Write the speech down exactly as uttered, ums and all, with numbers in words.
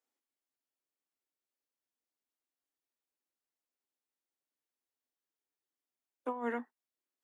Doğru.